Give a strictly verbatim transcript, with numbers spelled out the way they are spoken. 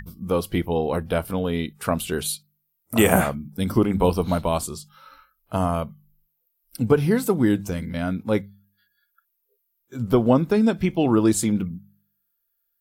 those people are definitely Trumpsters. Yeah. Um, including both of my bosses. Uh, but here's the weird thing, man. Like, the one thing that people really seem to